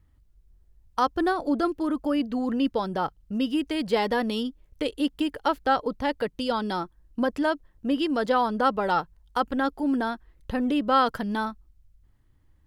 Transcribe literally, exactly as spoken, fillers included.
अपना उधमपुर कोई दूर निं पौंदा मिगी ते जैदा नेईं ते इक इक हफ्ता उत्थै कट्टी औन्नां मतलब मिगी मजा औंदा बड़ा अपना घुमना ठंडी ब्हाऽ खन्ना